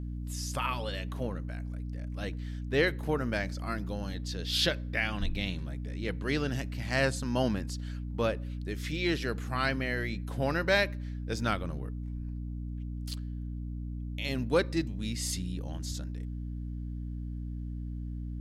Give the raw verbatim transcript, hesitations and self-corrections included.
solid at cornerback like that. Like, their quarterbacks aren't going to shut down a game like that. Yeah, Breeland ha- has some moments, but if he is your primary cornerback, that's not going to work. And what did we see on Sunday?